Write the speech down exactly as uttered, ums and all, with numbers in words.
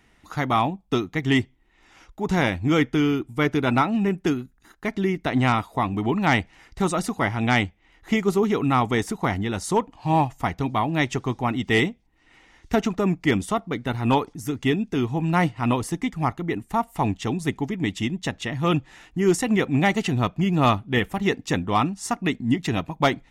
khai báo tự cách ly. Cụ thể, người từ về từ Đà Nẵng nên tự cách ly tại nhà khoảng mười bốn ngày, theo dõi sức khỏe hàng ngày. Khi có dấu hiệu nào về sức khỏe như là sốt, ho phải thông báo ngay cho cơ quan y tế. Theo Trung tâm Kiểm soát Bệnh tật Hà Nội, dự kiến từ hôm nay Hà Nội sẽ kích hoạt các biện pháp phòng chống dịch cô vít mười chín chặt chẽ hơn như xét nghiệm ngay các trường hợp nghi ngờ để phát hiện chẩn đoán, xác định những trường hợp mắc bệnh